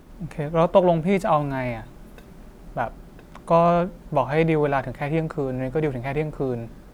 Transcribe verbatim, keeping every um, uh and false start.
โอเคแล้วตกลงพี่จะเอาไงอ่ะแบบก็บอกให้ดิวเวลาถึงแค่เที่ยงคืนนี่ก็ดิวถึงแค่เที่ยงคืน